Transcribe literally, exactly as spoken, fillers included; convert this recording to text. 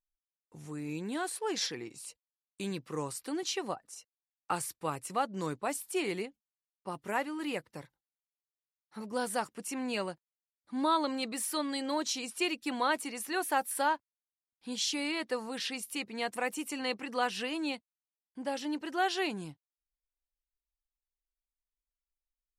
Вы не ослышались. И не просто ночевать, а спать в одной постели, поправил ректор. В глазах потемнело. Мало мне бессонной ночи, истерики матери, слез отца. Еще и это в высшей степени отвратительное предложение. Даже не предложение.